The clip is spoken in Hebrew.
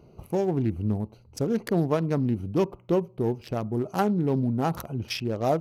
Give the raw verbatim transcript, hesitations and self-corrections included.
לחפור ולבנות, צריך כמובן גם לבדוק טוב טוב שהבולען לא מונח על שייריו